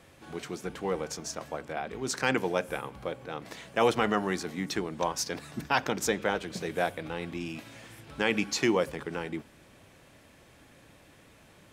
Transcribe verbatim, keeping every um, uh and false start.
which was the toilets and stuff like that. It was kind of a letdown, but um, that was my memories of U two in Boston back on Saint Patrick's Day back in ninety, ninety-two, I think, or ninety.